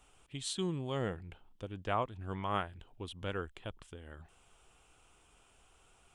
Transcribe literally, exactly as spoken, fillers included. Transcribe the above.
He soon learned that a doubt in her mind was better kept there.